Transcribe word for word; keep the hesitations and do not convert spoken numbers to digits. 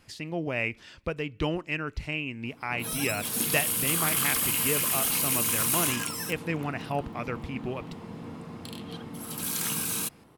single way, but they don't entertain the idea that they might have to give up some of their money if they want to help other people obtain